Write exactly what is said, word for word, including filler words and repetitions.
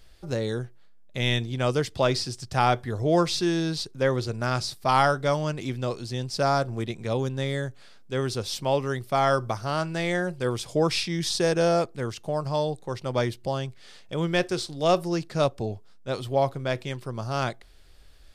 there. And, you know, there's places to tie up your horses. There was a nice fire going, even though it was inside and we didn't go in there. There was a smoldering fire behind there. There was horseshoes set up. There was cornhole. Of course, nobody was playing. And we met this lovely couple that was walking back in from a hike.